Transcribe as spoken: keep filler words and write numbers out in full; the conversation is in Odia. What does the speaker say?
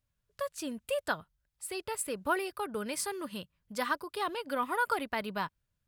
ମୁଁ ତ ଚିନ୍ତିତ, ସେଇଟା ସେଭଳି ଏକ ଡୋନେସନ୍ ନୁହେଁ ଯାହାକୁ କି ଆମେ ଗ୍ରହଣ କରିପାରିବା।